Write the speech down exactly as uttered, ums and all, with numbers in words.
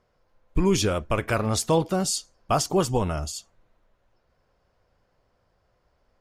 Pluja per Carnestoltes, Pasqües bones.